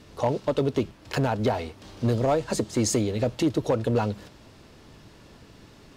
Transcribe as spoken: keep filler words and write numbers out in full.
ของออโตเมติกขนาดใหญ่หนึ่งร้อยห้าสิบซีซีนะครับที่ทุกคนกำลัง